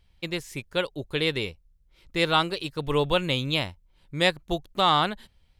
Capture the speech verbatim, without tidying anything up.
दे सिक्कड़ उक्कड़े दे ते रंग इक बरोबर नेईं ऐ। में भुगतान